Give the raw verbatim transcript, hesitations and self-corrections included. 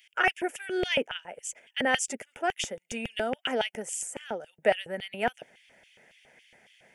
I prefer light eyes, and as to complexion, do you know, I like a sallow better than any other.